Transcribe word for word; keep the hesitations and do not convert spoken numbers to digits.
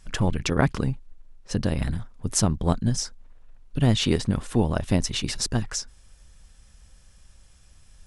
"I told her directly," said Diana, with some bluntness. "But as she is no fool, I fancy she suspects."